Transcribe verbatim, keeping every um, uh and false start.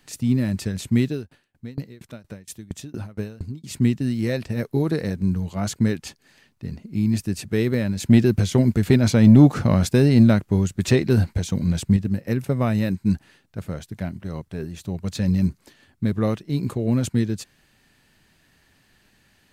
stigende antal smittede, men efter der et stykke tid har været ni smittede i alt, er otte af dem nu raskmeldt. Den eneste tilbageværende smittede person befinder sig i Nuuk og er stadig indlagt på hospitalet. Personen er smittet med alfa-varianten, der første gang blev opdaget i Storbritannien. Med blot én coronasmittet